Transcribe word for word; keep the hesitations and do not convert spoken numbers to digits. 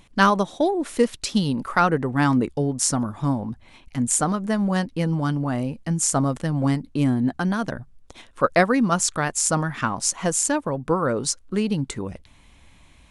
Now the whole fifteen crowded around the old summer home, and some of them went in one way and some of them went in another. For every muskrat summer house has several burrows leading to it.